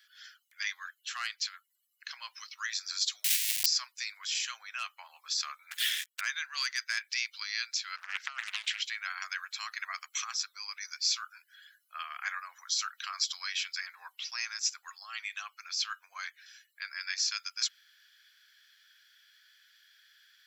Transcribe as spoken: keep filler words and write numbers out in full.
they were trying to come up with reasons as to something was showing up all of a sudden. And I didn't really get that deeply into it, but I found it interesting how they were talking about the possibility that certain, uh, I don't know if it was certain constellations and or planets that were lining up in a certain way, and, and they said that this